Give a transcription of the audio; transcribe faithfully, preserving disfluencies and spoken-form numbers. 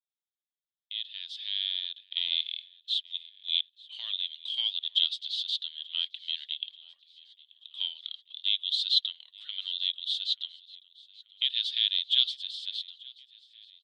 It has had a, we, we hardly even call it a justice system in my community anymore. We call it a, a legal system or criminal legal system. It has had a justice system